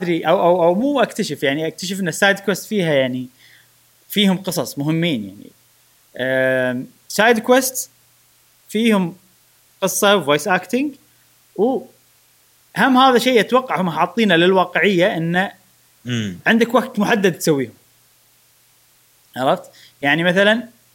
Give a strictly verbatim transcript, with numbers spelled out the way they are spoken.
ادري او او او مو اكتشف يعني اكتشف ان السايد كويست فيها يعني فيهم قصص مهمين يعني سايد كويست فيهم قصه وفويس اكتنج، وهم هذا شيء اتوقع هم حاطينه للواقعيه انه مم. عندك وقت محدد تسويهم، عرفت يعني مثلا